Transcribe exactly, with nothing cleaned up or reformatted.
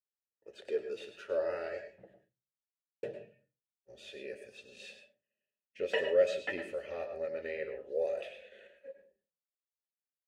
Let's give this a try. Let's see if this is just a recipe for hot lemonade or what.